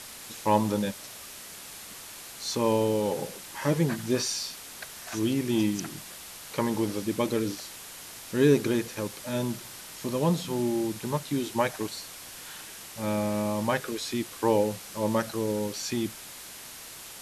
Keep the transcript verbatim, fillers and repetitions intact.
from the net. So having this really coming with the debugger is really great help. And for the ones who do not use Micro uh, Micro C Pro or Micro C